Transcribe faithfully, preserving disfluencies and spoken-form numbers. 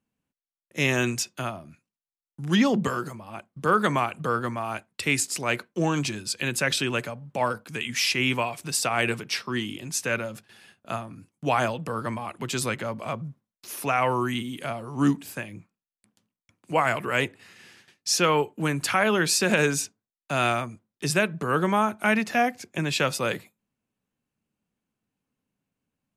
And um, real bergamot, bergamot, bergamot tastes like oranges. And it's actually like a bark that you shave off the side of a tree instead of um, wild bergamot, which is like a, a flowery uh, root thing. Wild, right? So when Tyler says, um, is that bergamot I detect? And the chef's like,